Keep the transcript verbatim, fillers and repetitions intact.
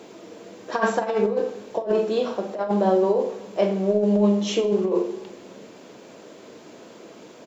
Kasai Road, Quality Hotel Marlow and Woo Mon Chew Road.